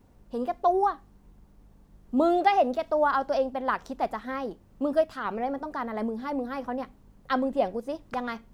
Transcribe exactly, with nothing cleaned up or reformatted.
เห็นแก่ตัวมึงก็เห็นแก่ตัวเอาตัวเองเป็นหลักคิดแต่จะให้มึงเคยถามอะไรมันต้องการอะไรมึงให้มึงให้เขาเนี่ยอ่ะมึงเถียงกูสิยังไง